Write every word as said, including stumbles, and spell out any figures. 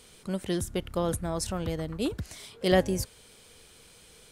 Frills పెట్టుకోవాల్సిన అవసరం లేదండి. ఇలా తీసు